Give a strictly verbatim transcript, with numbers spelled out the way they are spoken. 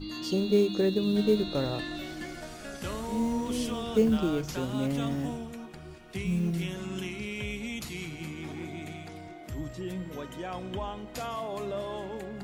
新でいくらでも見れるから、えー、便利ですよね。うん、如今我仰望高楼